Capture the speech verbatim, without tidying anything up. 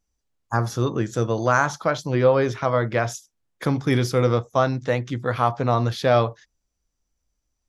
Absolutely. So the last question, we always have our guests complete a sort of a fun thank you for hopping on the show.